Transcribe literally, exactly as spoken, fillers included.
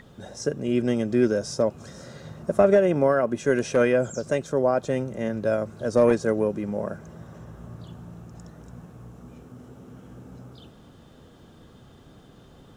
sit in the evening and do this. So if I've got any more, I'll be sure to show you. But thanks for watching, and uh, as always, there will be more.